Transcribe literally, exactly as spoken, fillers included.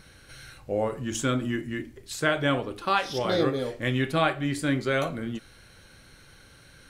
Or you send you you sat down with a typewriter and you type these things out, and then you